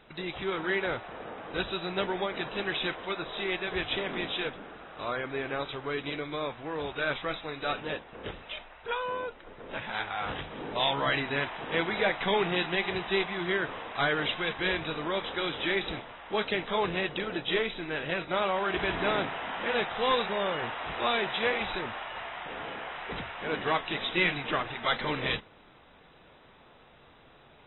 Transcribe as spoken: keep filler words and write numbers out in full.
D Q Arena. This is the number one contendership for the C A W Championship. I am the announcer, Wade Needham of World Wrestling dot net. Alrighty then. And we got Conehead making his debut here. Irish whip into the ropes goes Jason. What can Conehead do to Jason that has not already been done? And a clothesline by Jason. And a dropkick, standing dropkick by Conehead.